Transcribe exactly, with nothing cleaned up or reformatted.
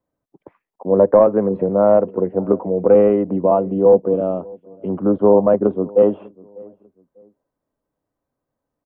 como le acabas de mencionar, por ejemplo, como Braid, Vivaldi, Opera, incluso Microsoft Edge.